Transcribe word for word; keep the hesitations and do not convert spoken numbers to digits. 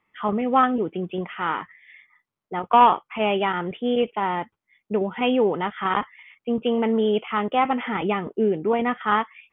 เขาไม่ว่างอยู่จริงๆค่ะแล้วก็พยายามที่จะดูให้อยู่นะคะจริงๆมันมีทางแก้ปัญหาอย่างอื่นด้วยนะคะ